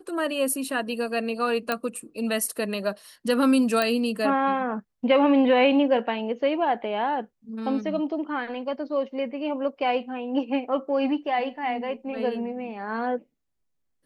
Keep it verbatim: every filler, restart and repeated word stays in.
तुम्हारी ऐसी शादी का करने का और इतना कुछ इन्वेस्ट करने का, जब हम इंजॉय ही नहीं कर पाए। हाँ, जब हम एंजॉय ही नहीं कर पाएंगे, सही बात है यार। कम से हम्म। कम तुम खाने का तो सोच लेते कि हम लोग क्या ही खाएंगे और कोई भी क्या ही खाएगा हम्म, इतनी वही। गर्मी में यार।